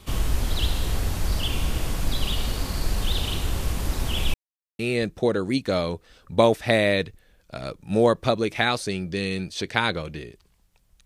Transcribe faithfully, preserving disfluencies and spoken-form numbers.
and Puerto Rico both had uh, more public housing than Chicago did.